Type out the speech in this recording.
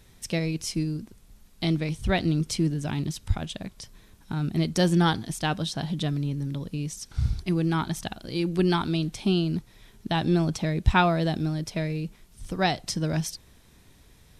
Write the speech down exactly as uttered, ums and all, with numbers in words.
scary to and very threatening to the Zionist project. Um, and it does not establish that hegemony in the Middle East. It would not establish, it would not maintain that military power, that military threat to the rest.